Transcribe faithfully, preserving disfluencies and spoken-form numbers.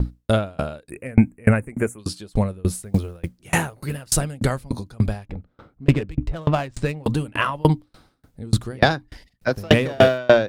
Uh, and and I think this was just one of those things where like, yeah, we're gonna have Simon and Garfunkel come back and make it a big televised thing. We'll do an album. It was great. Yeah, that's like uh,